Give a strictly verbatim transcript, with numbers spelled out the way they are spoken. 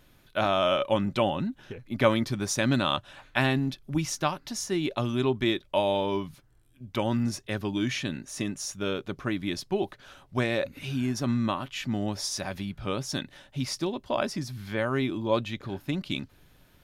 uh, on Don, yeah. going to the seminar, and we start to see a little bit of Don's evolution since the, the previous book, where he is a much more savvy person. He still applies his very logical thinking,